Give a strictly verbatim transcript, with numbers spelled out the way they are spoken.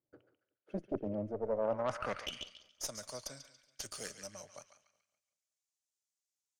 Wszystkie pieniądze wydawała na maskotki. Same koty, tylko jedna małpa.